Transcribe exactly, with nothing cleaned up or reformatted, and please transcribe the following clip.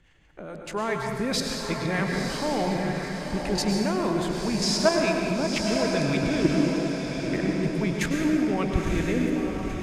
Uh, drives this example home because he knows we study much more than we do. And if we truly want to be an influence,